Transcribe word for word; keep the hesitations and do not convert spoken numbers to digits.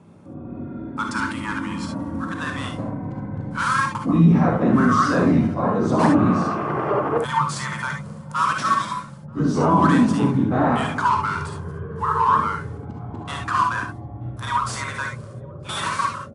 Attacking enemies. Where could they be? We have been enslaved by the zombies. Anyone see anything? I'm in trouble. The zombies will be back. In combat. Where are they? In combat. Anyone see anything? Need help?